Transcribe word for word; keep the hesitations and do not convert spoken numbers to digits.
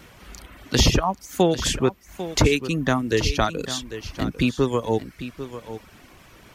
The shop folks were taking down their shutters, and people were opening.